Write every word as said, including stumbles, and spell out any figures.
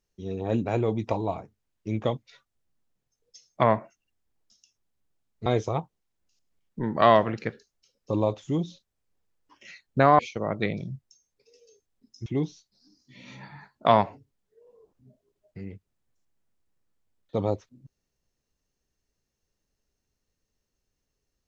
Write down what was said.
يعني هل هل هو بيطلع انكم؟ اه. معايا صح؟ م- اه قبل كده. طلعت فلوس؟ لا معرفش بعدين يعني. فلوس؟ اه. مم. طب هات.